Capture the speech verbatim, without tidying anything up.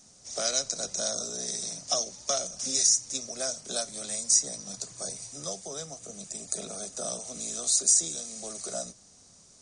para tratar de aupar y estimular la violencia en nuestro país. No podemos permitir que los Estados Unidos se sigan involucrando.